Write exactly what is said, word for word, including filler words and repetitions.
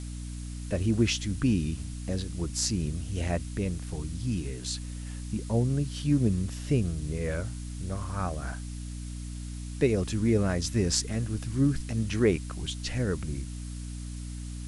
that he wished to be, as it would seem he had been for years, the only human thing near Norhala. Failed to realize this, and with Ruth and Drake was terribly,